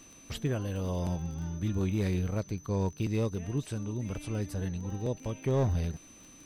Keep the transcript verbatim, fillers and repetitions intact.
Ostiralero Bilbo Hiria Irratiko kideok burutzen dugun bertsolaritzaren inguruko potxo e,